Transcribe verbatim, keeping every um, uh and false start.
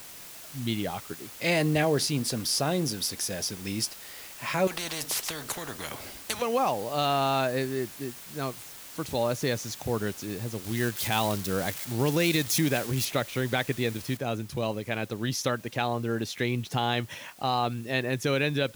mediocrity. And now we're seeing some signs of success, at least. How did its third quarter go? It went well. Uh, it, it, it, now, first of all, SAS's quarter, it's, it has a weird calendar related to that restructuring back at the end of two thousand twelve. They kind of had to restart the calendar at a strange time. Um, and, and so it ended up